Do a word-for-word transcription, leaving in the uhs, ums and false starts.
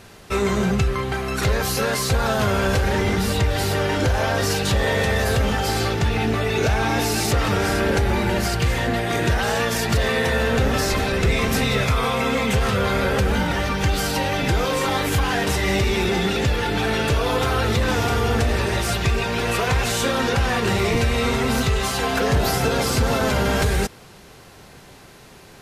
Cliffs the suns, last chance, last summer, your last dance, lead to your own drummer. Go on fighting, go on young, flash of lightning, cliffs the sun.